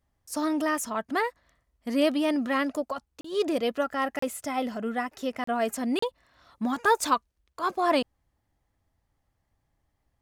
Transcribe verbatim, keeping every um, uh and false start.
Sunglass हटमा रेब्यान ब्रान्डको कति धेरै प्रकारका स्टाइलहरू राखिएका रहेछन् नि। म त छक्क परेँ।